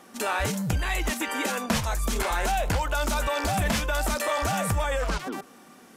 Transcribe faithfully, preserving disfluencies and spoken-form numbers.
Fly in a city and ask me why. Hey. Who dance a gun? Say you dance a gun. That's why.